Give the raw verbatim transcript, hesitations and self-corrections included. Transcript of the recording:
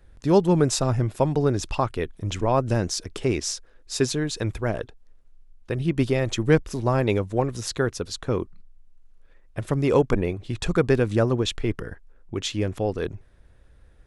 The old woman saw him fumble in his pocket and draw thence a case, scissors, and thread. Then he began to rip the lining of one of the skirts of his coat, and from the opening he took a bit of yellowish paper, which he unfolded.